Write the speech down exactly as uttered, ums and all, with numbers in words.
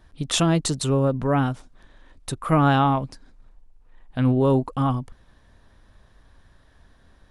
He tried to draw a breath, to cry out, and woke up.